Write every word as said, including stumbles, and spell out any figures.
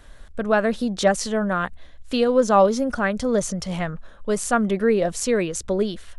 But whether he jested or not, Theo was always inclined to listen to him with some degree of serious belief.